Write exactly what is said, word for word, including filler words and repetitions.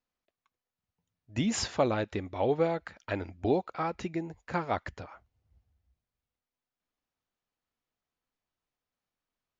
Dies verleiht dem Bauwerk einen burgartigen Charakter.